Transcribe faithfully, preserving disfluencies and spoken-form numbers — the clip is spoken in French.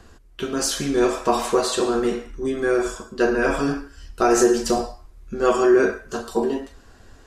Thomas Wimmer, parfois surnommé Wimmer d'Hammerl par les habitants, meurt le d'un problème.